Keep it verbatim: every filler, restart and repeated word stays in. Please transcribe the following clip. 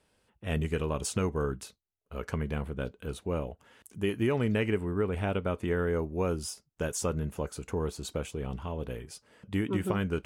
and you get a lot of snowbirds uh, coming down for that as well. The the only negative we really had about the area was that sudden influx of tourists, especially on holidays. Do, do mm-hmm. you find the